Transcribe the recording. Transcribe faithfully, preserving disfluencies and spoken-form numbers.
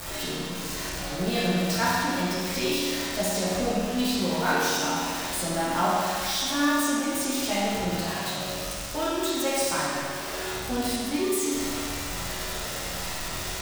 Im näheren Betrachten entdeckte ich, dass der Punkt nicht nur orange war, sondern auch schwarze, winzig kleine Punkte hatte. Und sechs Beine. Und winzig